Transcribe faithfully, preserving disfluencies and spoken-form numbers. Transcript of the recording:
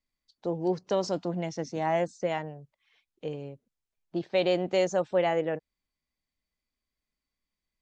tus gustos o tus necesidades sean eh, diferentes o fuera de lo